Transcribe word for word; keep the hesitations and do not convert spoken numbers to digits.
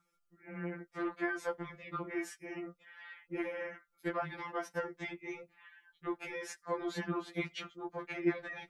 Eh, lo que has aprendido es que eh, te va a ayudar bastante en lo que es conocer los hechos, ¿no? Porque el derecho